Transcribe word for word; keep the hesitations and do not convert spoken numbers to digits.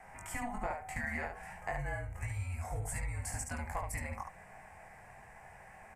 kill the bacteria, and then the whole immune system comes in and